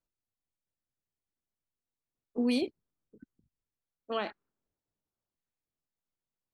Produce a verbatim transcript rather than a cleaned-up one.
Oui, ouais.